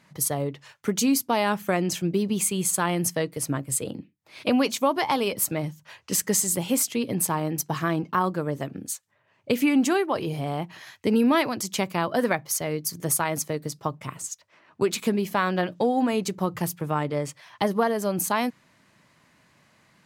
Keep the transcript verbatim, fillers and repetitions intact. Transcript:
episode produced by our friends from B B C's Science Focus magazine, in which Robert Elliott-Smith discusses the history and science behind algorithms. If you enjoy what you hear, then you might want to check out other episodes of the Science Focus podcast, which can be found on all major podcast providers, as well as on Science